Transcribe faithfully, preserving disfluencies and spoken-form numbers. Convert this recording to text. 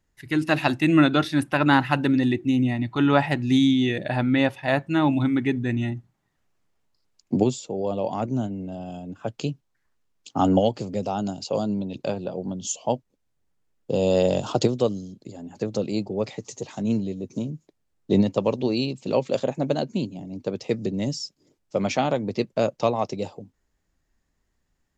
في كلتا الحالتين ما نقدرش نستغنى عن حد من الاتنين، يعني كل واحد ليه أهمية في حياتنا ومهم جدا يعني. بص، هو لو قعدنا ن- نحكي عن مواقف جدعنة سواء من الأهل أو من الصحاب، آه، هتفضل يعني هتفضل إيه جواك حتة الحنين للاتنين. لأن أنت برضو إيه، في الأول وفي الآخر إحنا بني آدمين، يعني أنت بتحب الناس، فمشاعرك بتبقى طالعة تجاههم.